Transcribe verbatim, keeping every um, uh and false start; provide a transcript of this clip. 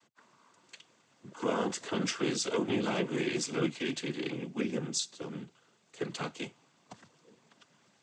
World Country's only library is located in Williamston, Kentucky.